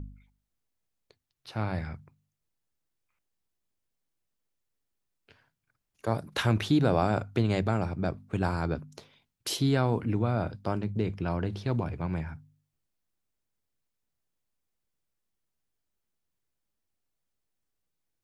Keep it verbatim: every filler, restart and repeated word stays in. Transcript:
ใช่ครับก็ทางพี่แบบว่าเป็นยังไงบ้างเหรอครับแบบเวลาแบบเที่ยวหรือว่าตอนเด็กๆเราได้เที่ยวบ่อยบ้างไหมครับ